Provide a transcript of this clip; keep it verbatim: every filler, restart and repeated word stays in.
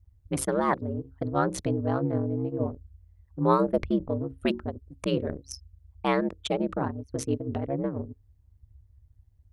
Mister Ladley had once been well known in New York among the people who frequent the theaters, and Jenny Brice was even better known.